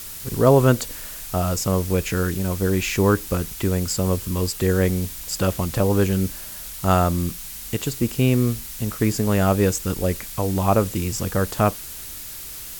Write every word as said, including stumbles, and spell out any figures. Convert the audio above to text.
relevant, uh, some of which are, you know, very short, but doing some of the most daring stuff on television. Um, it just became increasingly obvious that, like, a lot of these, like our top